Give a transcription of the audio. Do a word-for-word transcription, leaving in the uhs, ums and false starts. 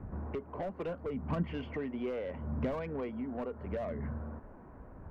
It confidently punches through the air, going where you want it to go.